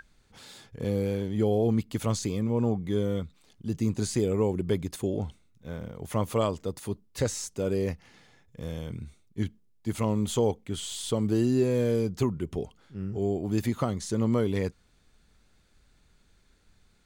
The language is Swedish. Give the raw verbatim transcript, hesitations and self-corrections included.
Eh, jag och Micke Franzén var nog eh, lite intresserade av det bägge två. Eh, och framförallt att få testa det eh, utifrån saker som vi eh, trodde på. Mm. Och, och vi fick chansen och möjlighet.